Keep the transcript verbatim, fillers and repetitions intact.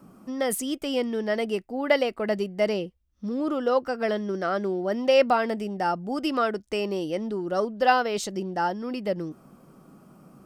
ನನ್ನ ಸೀತೆಯನ್ನು ನನಗೆ ಕೂಡಲೇ ಕೊಡದಿದ್ದರೆ ಮೂರು ಲೋಕಗಳನ್ನು ನಾನು ಒಂದೇ ಬಾಣದಿಂದ ಬೂದಿ ಮಾಡುತ್ತೇನೆ ಎಂದು ರೌದ್ರಾವೇಶದಿಂದ ನುಡಿದನು.